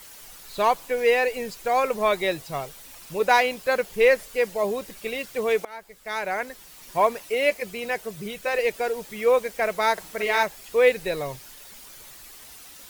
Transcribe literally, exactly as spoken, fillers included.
Software install भ गेल छल, मुदा इंटरफेस के बहुत क्लिष्ट होयबाक कारण हम एक दिनक भीतर एकर उपयोग करबाक प्रयास छोड़ि देलहुँ।